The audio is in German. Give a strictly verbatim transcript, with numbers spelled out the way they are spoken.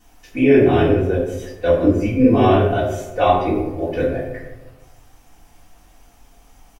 Spielen eingesetzt, davon siebenmal als Starting Quarterback.